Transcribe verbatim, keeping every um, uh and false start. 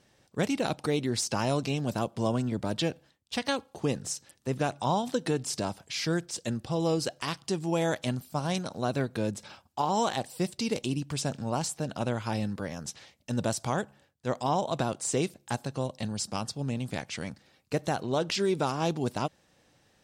Ready to upgrade your style game without blowing your budget? Check out Quince. They've got all the good stuff, shirts and polos, activewear, and fine leather goods, all at fifty to eighty percent less than other high-end brands. And the best part? They're all about safe, ethical, and responsible manufacturing. Get that luxury vibe without...